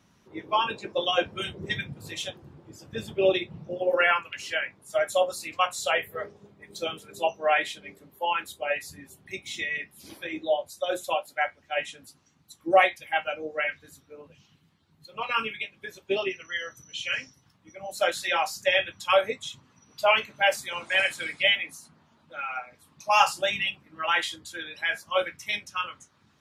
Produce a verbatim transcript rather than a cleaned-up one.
The advantage of the low boom pivot position is the visibility all around the machine. So it's obviously much safer in terms of its operation in confined spaces, pig sheds, feedlots, those types of applications. It's great to have that all-round visibility. So not only do we get the visibility in the rear of the machine, you can also see our standard tow hitch. The towing capacity on a Manitou, again, is uh, class leading in relation to, it has over ten tonne of